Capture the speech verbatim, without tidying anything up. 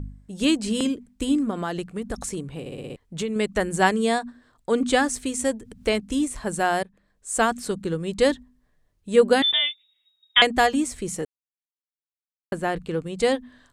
ये झील तीन ममालिक में तकसीम है, जिनमें तंजानिया उनचास फीसद तैंतीस हजार सात सौ किलोमीटर, युगांडा पैंतालीस फीसद हजार किलोमीटर